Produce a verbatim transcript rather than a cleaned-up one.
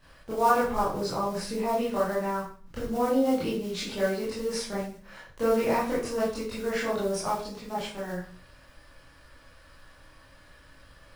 The water pot was almost too heavy for her now, but morning and evening she carried it to the spring, though the effort to lift it to her shoulder was often too much for her.